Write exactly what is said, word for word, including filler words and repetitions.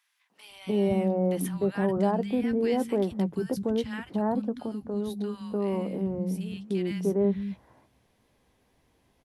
Eh, Eh, desahogarte un desahogarte un día, día, pues pues aquí te aquí puedo te puedo escuchar, yo escuchar, con yo con todo todo gusto, gusto, eh, eh, si si quieres quieres